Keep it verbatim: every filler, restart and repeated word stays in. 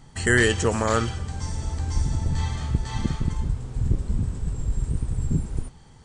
Period, Jomon.